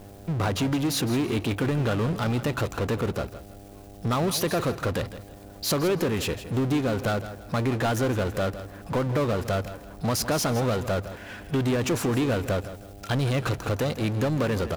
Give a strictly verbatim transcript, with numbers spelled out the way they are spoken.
भाजी बिजी सगळी एकीकडेन घालून आमी तें खतखतें करतात. नांवूच तेका खतखतें. सगळे तरेचे दुदी घालतात, मागीर गाजर घालतात, गड्डो घालतात, मस्का सांगो घालतात, दुदयाच्यो फोडी घालतात आनी हें खतखतें एकदम बरें जाता.